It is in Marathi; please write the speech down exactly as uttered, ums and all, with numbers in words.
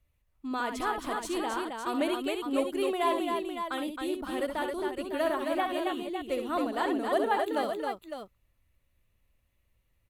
माझ्या भाचीला अमेरिकेत नोकरी मिळाली आणि ती भारतातून तिकडं राहायला गेली तेव्हा मला नवल वाटलं.